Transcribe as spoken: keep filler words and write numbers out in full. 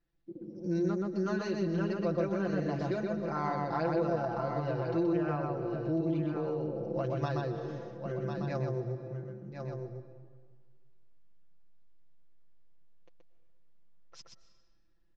No, no le, no le encontré una relación a, a algo, de, a algo de aventura o de público o animal. O animal, digamos, digamos.